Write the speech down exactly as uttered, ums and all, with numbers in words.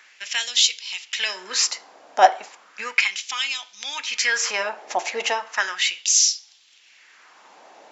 The fellowship have closed, but if you can find out more details here for future fellowships.